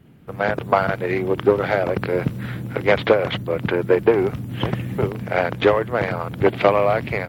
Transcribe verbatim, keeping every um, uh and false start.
A man of mine that he would go to Halleck uh, against us, but uh, they do. And George Mahon, good fellow like him.